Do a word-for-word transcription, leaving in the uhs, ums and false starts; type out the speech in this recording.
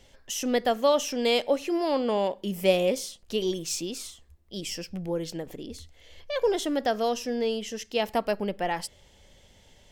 σου μεταδώσουν όχι μόνο ιδέες και λύσεις, ίσως που μπορείς να βρεις, έχουν να σε μεταδώσουν ίσως και αυτά που έχουν περάσει.